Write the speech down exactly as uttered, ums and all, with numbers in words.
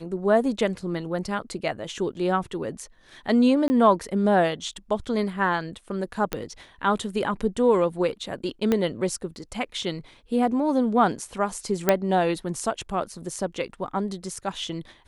The worthy gentlemen went out together shortly afterwards, and Newman Noggs emerged, bottle in hand, from the cupboard, out of the upper door of which, at the imminent risk of detection, he had more than once thrust his red nose when such parts of the subject were under discussion